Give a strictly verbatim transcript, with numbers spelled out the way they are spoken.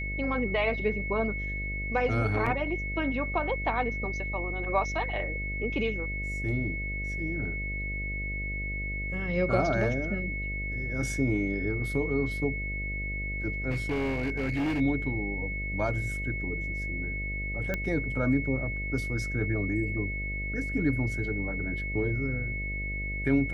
tem umas ideias de vez em quando. Mas uhum. o cara, ele expandiu pra detalhes, como você falou, né? O negócio é incrível. Sim, sim. É. Ah, eu gosto ah, é, bastante. É, assim, eu sou, eu sou, eu, eu sou, eu admiro muito vários escritores, assim, né? Até porque, para mim, a pessoa escrever um livro, mesmo que o livro não seja uma grande coisa, tem um